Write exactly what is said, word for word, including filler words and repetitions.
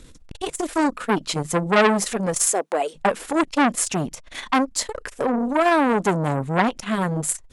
Pitiful creatures arose from the subway at fourteenth street and took the world in their right hands.